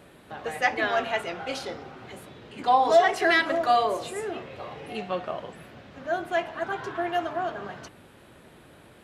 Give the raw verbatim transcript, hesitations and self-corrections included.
The second no. one has ambition, has goals. She likes a man with goals. It's true. Evil goals. The villain's like, I'd like to burn down the world. I'm like,